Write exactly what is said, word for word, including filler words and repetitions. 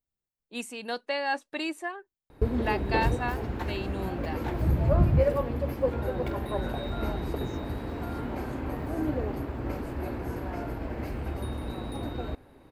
Y si no te das prisa, la casa te inunda.